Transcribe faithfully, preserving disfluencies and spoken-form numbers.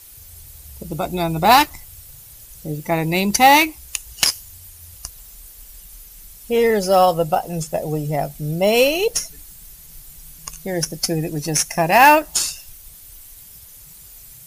Put the button on the back. We've got a name tag. Here's all the buttons that we have made. Here's the two that we just cut out.